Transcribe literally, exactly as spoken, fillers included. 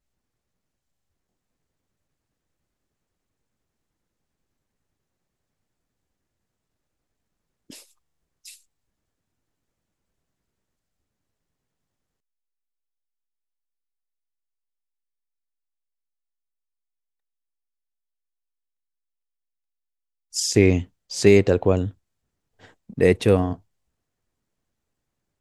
Sí, sí, tal cual. De hecho,